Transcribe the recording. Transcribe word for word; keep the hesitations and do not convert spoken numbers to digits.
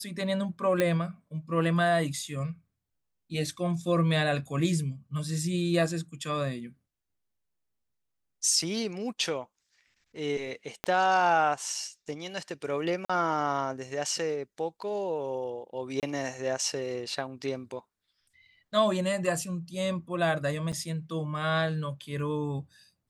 estoy teniendo un problema, un problema de adicción y es conforme al alcoholismo. No sé si has escuchado de ello. Sí, mucho. Eh, ¿estás teniendo este problema desde hace poco o, o viene desde hace ya un tiempo? No, viene desde hace un tiempo, la verdad yo me siento mal, no quiero